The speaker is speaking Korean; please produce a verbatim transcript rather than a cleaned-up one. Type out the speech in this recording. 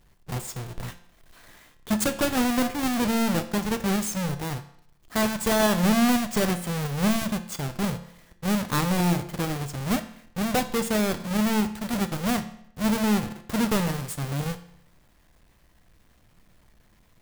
맞습니다. 기척과 관련된 표현들이 몇 가지가 더 있습니다. 한자 문문자를 쓰는 문기척은 문 안에 들어가기 전에 문 밖에서 문을 두드리거나 이름을 부르거나 해서